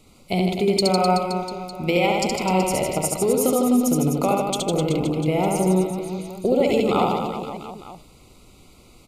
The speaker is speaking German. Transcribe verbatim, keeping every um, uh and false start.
entweder vertikal zu etwas Größerem, zu einem Gott oder dem Universum, oder eben auch